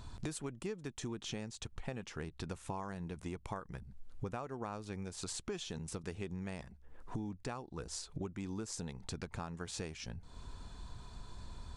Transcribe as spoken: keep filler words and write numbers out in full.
This would give the two a chance to penetrate to the far end of the apartment without arousing the suspicions of the hidden man, who doubtless would be listening to the conversation.